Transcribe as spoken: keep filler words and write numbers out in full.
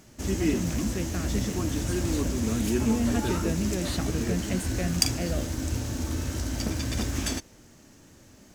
因为他觉得那个小的跟 S 跟 L。